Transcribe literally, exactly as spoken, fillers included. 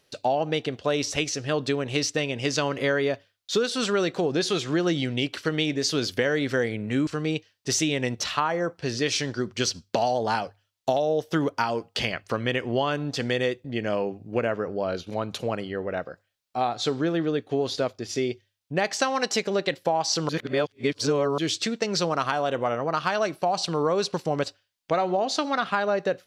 all making plays, Taysom Hill doing his thing in his own area. So this was really cool. This was really unique for me. This was very, very new for me to see an entire position group just ball out all throughout camp from minute one to minute, you know, whatever it was, one twenty or whatever. Uh, so really, really cool stuff to see. Next, I want to take a look at Foster Moreau. There's two things I want to highlight about it. I want to highlight Foster Moreau's performance, but I also want to highlight that